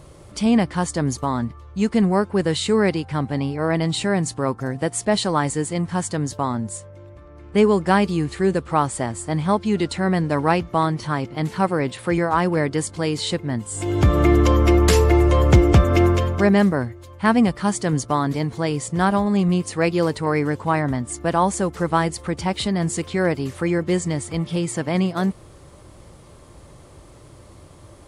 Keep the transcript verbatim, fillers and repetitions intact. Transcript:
Obtain a customs bond. You can work with a surety company or an insurance broker that specializes in customs bonds. They will guide you through the process and help you determine the right bond type and coverage for your eyewear displays shipments. Remember, having a customs bond in place not only meets regulatory requirements but also provides protection and security for your business in case of any un-